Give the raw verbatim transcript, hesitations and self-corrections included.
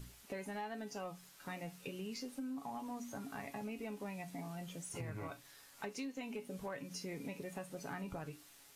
there's an element of kind of elitism almost, and I, I maybe I'm going at my own interest here, mm-hmm. but I do think it's important to make it accessible to anybody.